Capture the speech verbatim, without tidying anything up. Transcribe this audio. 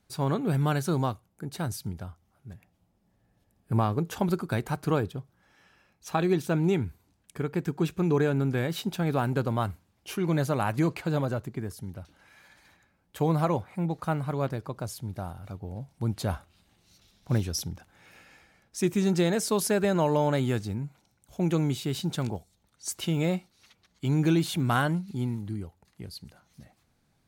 저는 웬만해서 음악 끊지 않습니다. 네. 음악은 처음부터 끝까지 다 들어야죠. 사육일삼 님, 그렇게 듣고 싶은 노래였는데 신청해도 안 되더만 출근해서 라디오 켜자마자 듣게 됐습니다. 좋은 하루, 행복한 하루가 될 것 같습니다. 라고 문자 보내주셨습니다. 시티즌 제인의 So Sad and Alone에 이어진 홍정미 씨의 신청곡 스팅의 Englishman in New York 이었습니다. 네.